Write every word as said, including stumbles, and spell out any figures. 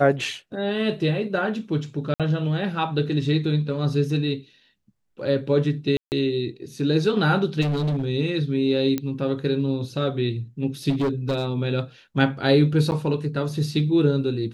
Idade. É, tem a idade, pô. Tipo, o cara já não é rápido daquele jeito, ou então às vezes ele é, pode ter se lesionado treinando mesmo, e aí não tava querendo, sabe, não conseguia dar o melhor. Mas aí o pessoal falou que tava se segurando ali.